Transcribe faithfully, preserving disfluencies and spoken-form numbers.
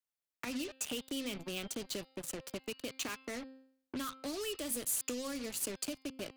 Are you taking advantage of the certificate tracker? Not only does it store your certificate